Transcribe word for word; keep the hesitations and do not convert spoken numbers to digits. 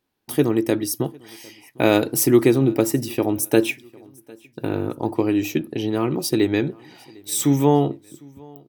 Entrer dans l'établissement, heu, c'est l'occasion de passer différentes statues, heu, en Corée du Sud. Généralement, c'est les mêmes. Souvent